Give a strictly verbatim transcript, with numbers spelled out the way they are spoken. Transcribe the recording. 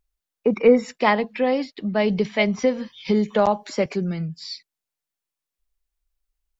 It is characterized by defensive hilltop settlements.